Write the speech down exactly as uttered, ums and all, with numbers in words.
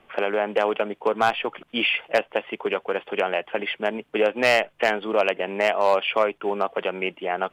felelően, de hogy amikor mások is ezt teszik, hogy akkor ezt hogyan lehet felismerni, hogy az ne cenzúra legyen, ne a sajtónak vagy a médiának